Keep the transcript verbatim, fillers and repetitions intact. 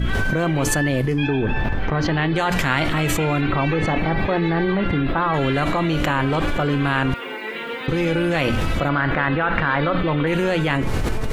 เริ่มหมดเสน่ห์ดึงดูดเพราะฉะนั้นยอดขาย iPhone ของบริษัท Apple นั้นไม่ถึงเป้าแล้วก็มีการลดปริมาณเรื่อยๆประมาณการยอดขายลดลงเรื่อยๆอย่าง